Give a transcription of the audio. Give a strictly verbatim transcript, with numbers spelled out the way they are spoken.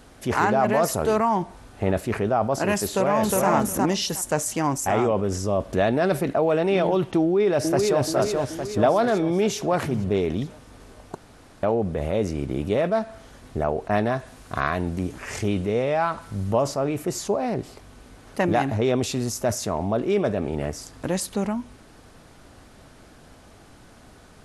في خداع بصري ريستوران. هنا في خداع بصري في السؤال. ريستوران مش استاسيون سانس. ايوه بالظبط، لان انا في الاولانيه قلت ويلا استاسيون سانس. لو انا مش واخد بالي اجاوب بهذه الاجابه لو انا عندي خداع بصري في السؤال. تمام. لا هي مش استاسيون، امال ايه مدام ايناس؟ ريستوران.